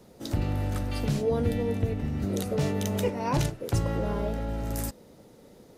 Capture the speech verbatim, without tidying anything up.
So one of them is the one I have. It's Clyde.